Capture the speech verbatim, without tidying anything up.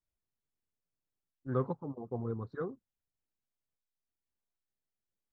Locos como, como de emoción.